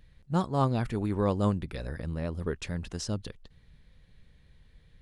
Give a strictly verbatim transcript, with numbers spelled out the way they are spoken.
Not long after we were alone together, and Layla returned to the subject.